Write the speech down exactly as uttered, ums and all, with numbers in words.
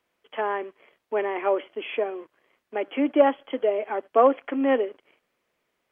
time when I host the show. My two guests today are both committed